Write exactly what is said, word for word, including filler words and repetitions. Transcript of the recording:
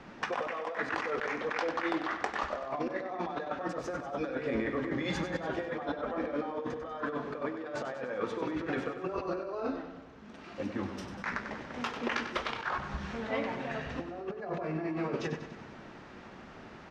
तो पता होगा इस तरह की हमने कहा माल्यार्पण सबसे बाद में रखेंगे क्योंकि बीच में जाके माल्यार्पण करना वो थोड़ा जो कवि या शायर है उसको बीच में डिफरेंट। Thank you.